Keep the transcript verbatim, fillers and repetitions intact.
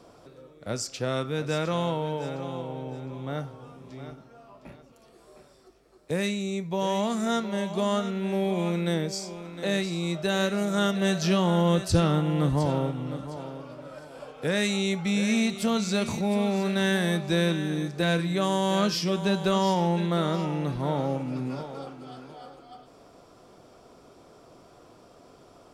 از کعبه درآمد ای با همگان مونس، ای در همه جا تنها، ای بی تو ز خون دل دریا شده دامن ها.